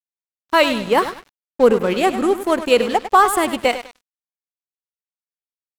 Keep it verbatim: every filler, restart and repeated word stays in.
ஐயா, ஒரு வழியா குரூப் போர் தேர்வுல பாஸ் ஆகிட்டேன்.